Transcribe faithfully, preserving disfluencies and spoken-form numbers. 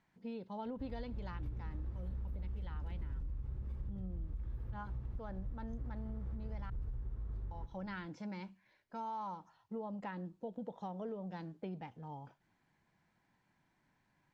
พี่เพราะว่าลูกพี่ก็เล่นกีฬาเหมือนกันเขาเขาเป็นนักกีฬาว่ายน้ำอืมแล้วส่วนมันมันมีเวลารอเขานานใช่ไหมก็รวมกันพวกผู้ปกครองก็รวมกันตีแบดรอ